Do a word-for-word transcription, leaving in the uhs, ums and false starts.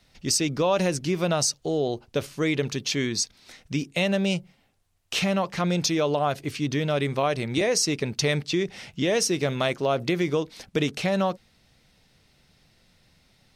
You see, God has given us all the freedom to choose. The enemy cannot come into your life if you do not invite him. Yes, he can tempt you. Yes, he can make life difficult, but he cannot